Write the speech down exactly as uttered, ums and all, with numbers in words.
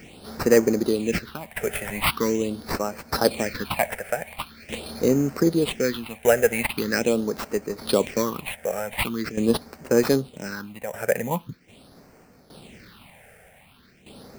Today we're going to be doing this effect, which is a scrolling slash typewriter text effect. In previous versions of Blender there used to be an add-on which did this job for us, but uh, for some reason in this version um, they don't have it anymore.